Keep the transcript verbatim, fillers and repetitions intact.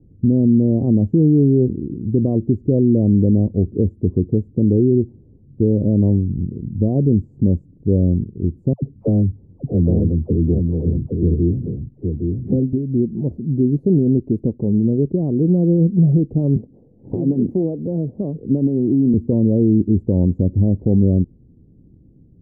Men eh, annars är ju de baltiska länderna och Östersjökusten, det är ju det är en av världens mest eh, utsatta områden för områden för det. Men det, det måste, du som är mycket i Stockholm, man vet ju aldrig när det, när det kan ja, men, få det. Ja. Men i innerstan, jag är i stan, så att här kommer jag